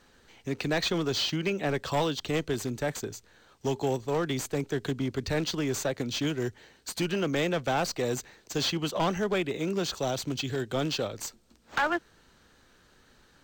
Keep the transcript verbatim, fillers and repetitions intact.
in connection with a shooting at a college campus in Texas. Local authorities think there could be potentially a second shooter. Student Amanda Vasquez says she was on her way to English class when she heard gunshots. I was